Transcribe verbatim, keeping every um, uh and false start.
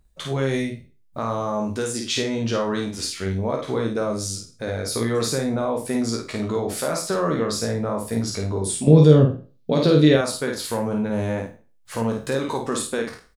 What way um, does it change our industry? In what way does... Uh, so you're saying now things can go faster, you're saying now things can go smoother. What are the aspects from an uh, from a telco perspective